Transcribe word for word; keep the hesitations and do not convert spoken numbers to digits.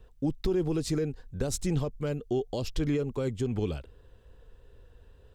উত্তরে বলেছিলেন Dustin Hoffman ও Australian কয়েকজন বোলার